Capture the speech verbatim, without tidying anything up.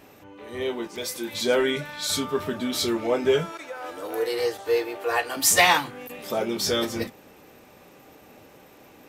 We're here with Mister Jerry, super producer Wonder. You know what it is, baby. Platinum Sound. Platinum Sounds in